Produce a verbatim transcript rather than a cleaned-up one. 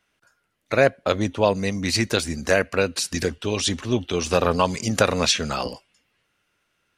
Rep habitualment visites d'intèrprets, directors i productors de renom internacional.